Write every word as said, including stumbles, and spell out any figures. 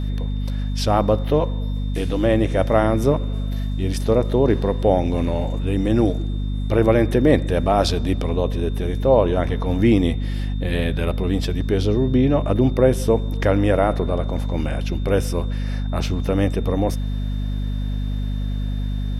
Sabato e domenica a pranzo i ristoratori propongono dei menù prevalentemente a base di prodotti del territorio, anche con vini eh, della provincia di Pesaro Urbino, ad un prezzo calmierato dalla Confcommercio, un prezzo assolutamente promozionale.